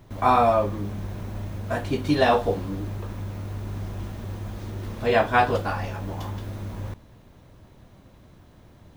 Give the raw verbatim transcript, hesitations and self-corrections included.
อาทิตย์ที่แล้วผมพยายามฆ่าตัวตายครับหมอ